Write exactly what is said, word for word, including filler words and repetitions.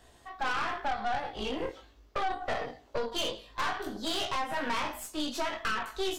Car cover in total. Okay, अब ये as a maths teacher आपकी